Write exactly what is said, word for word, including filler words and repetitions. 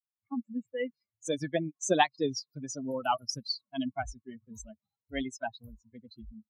come to this stage. So to have been selected for this award out of such an impressive group is like really special. It's a big achievement.